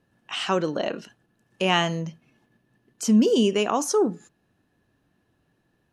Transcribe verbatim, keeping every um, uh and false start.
how to live. And to me, they also